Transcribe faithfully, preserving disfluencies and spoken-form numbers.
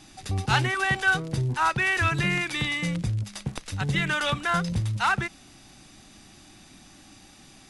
Ani wendo abiru limi. Atieno romna abi